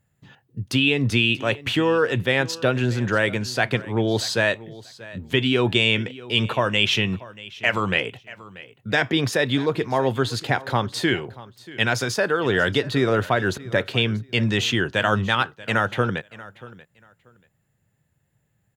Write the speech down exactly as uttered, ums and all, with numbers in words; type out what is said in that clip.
D and D, like pure advanced Dungeons and Dragons second rule set video game incarnation ever made. That being said, you look at Marvel versus. Capcom two, and as I said earlier, I get into the other fighters that came in this year that are not in our tournament.